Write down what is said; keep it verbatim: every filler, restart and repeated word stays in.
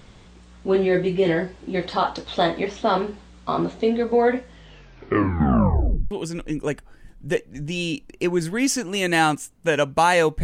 When you're a beginner, you're taught to plant your thumb on the fingerboard. What was an, like the the? It was recently announced that a biopic